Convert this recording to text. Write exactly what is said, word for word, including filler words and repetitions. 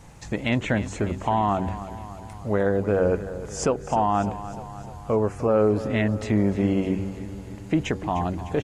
to the entrance to the pond, where the silt pond overflows into the feature pond.